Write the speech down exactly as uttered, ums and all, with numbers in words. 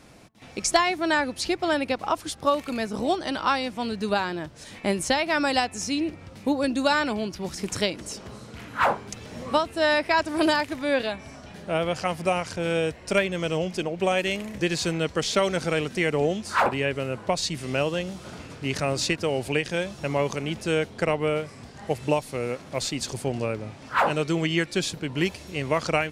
Ik sta hier vandaag op Schiphol en ik heb afgesproken met Ron en Arjen van de douane. En zij gaan mij laten zien hoe een douanehond wordt getraind. Wat uh, gaat er vandaag gebeuren? Uh, we gaan vandaag uh, trainen met een hond in opleiding. Dit is een uh, personengerelateerde hond. Die hebben een passieve melding. Die gaan zitten of liggen en mogen niet uh, krabben of blaffen als ze iets gevonden hebben. En dat doen we hier tussen publiek in wachtruimte.